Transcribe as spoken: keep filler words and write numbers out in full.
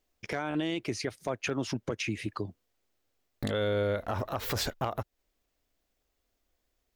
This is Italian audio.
Cane che si affacciano sul Pacifico. Eh, aff- aff-